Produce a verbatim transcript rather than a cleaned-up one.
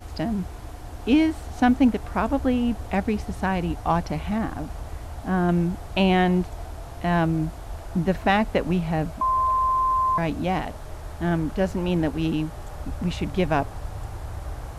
is something that probably every society ought to have. Um, and um, the fact that we have right yet um, doesn't mean that we we should give up